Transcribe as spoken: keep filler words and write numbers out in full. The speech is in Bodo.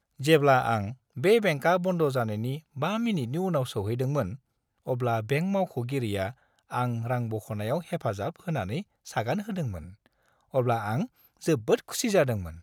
जेब्ला आं बे बेंकआ बन्द जानायनि बा मिनिटनि उनाव सौहैदोंमोन, अब्ला बेंक मावख'गिरिआ आं रां बख'नायाव हेफाजाब होनानै सागान होदोंमोन, अब्ला आं जोबोद खुसि जादोंमोन।